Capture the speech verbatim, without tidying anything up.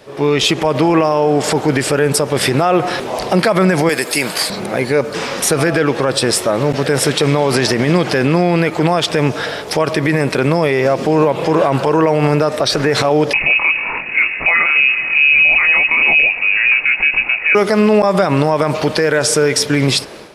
Și Padul au făcut diferența pe final. Încă avem nevoie de timp. Adică se vede lucrul acesta. Nu putem să zicem nouăzeci de minute. Nu ne cunoaștem foarte bine între noi. Apur, apur, am părut la un moment dat așa de haotic. Că nu aveam, nu aveam puterea să explic niște